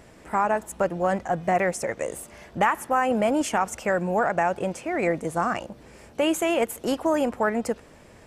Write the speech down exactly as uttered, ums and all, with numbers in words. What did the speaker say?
products but want a better service. That's why many shops care more about interior design. They say it's equally important to